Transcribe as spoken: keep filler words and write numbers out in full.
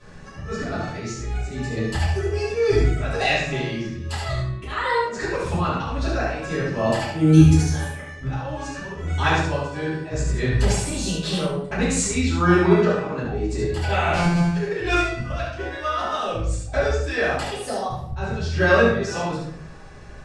Let's kind of face it. C tier. That's an E tier. That's an S tier easy. Got him. It's kind of fun. I'm just at A tier as well. You need to suffer. That was cool. Icebox, dude. S tier. Precision kill. I think C's really would drop on a B tier. Uh, he just fucking loves. S tier. Piss off. As an Australian, piss off was